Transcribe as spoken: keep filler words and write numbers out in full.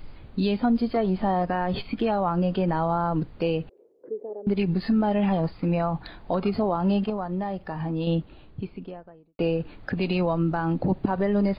이에 선지자 이사야가 히스기야 왕에게 나와 묻되 그 사람들이 무슨 말을 하였으며 어디서 왕에게 왔나이까 하니 히스기야가 이르되 그들이 원방 곧 바벨론에서